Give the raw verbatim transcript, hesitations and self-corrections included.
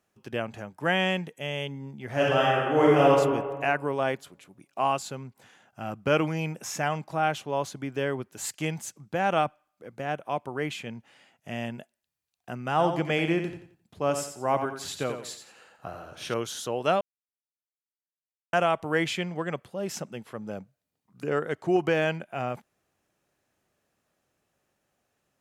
the Downtown Grand, and your headliner Roy Ellis with Aggrolites, which will be awesome. Uh, Bedouin Sound Clash will also be there with the Skints, Bad Op, Bad Operation, and Amalgamated plus Robert Stokes. Uh, shows sold out. Bad Operation, we're going to play something from them. They're a cool band. Uh,